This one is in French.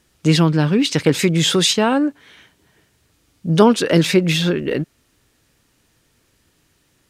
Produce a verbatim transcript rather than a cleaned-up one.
des gens de la rue, c'est-à-dire qu'elle fait du social, dans le, elle fait du...